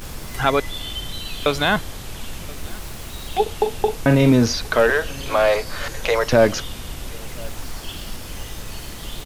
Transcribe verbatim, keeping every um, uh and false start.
How about those now? My name is Carter. My gamer tag's